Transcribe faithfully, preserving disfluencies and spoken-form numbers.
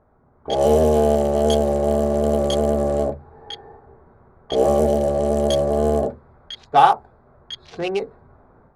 Stop, sing it,